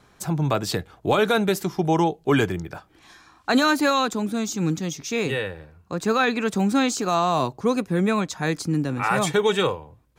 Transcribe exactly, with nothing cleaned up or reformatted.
상품 받으실 월간 베스트 후보로 올려드립니다. 안녕하세요. 정선희 씨, 문천식 씨. 예. 어, 제가 알기로 정선희 씨가 그렇게 별명을 잘 짓는다면서요? 아, 최고죠.